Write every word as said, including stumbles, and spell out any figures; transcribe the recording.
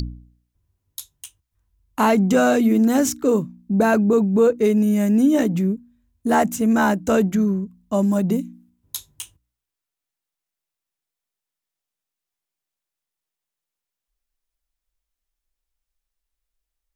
Àjọ UNESCO gba gbogbo ènìyàn níyànjú láti máa tọ́jú ọmọdé.